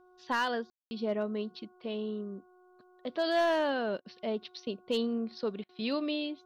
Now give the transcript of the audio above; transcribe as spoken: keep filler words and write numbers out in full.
salas que geralmente tem... É toda... É tipo assim, tem sobre filmes,